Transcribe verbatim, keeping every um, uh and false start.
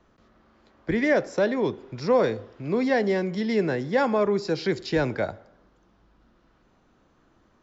Привет, салют, Джой, ну я не Ангелина, я Маруся Шевченко.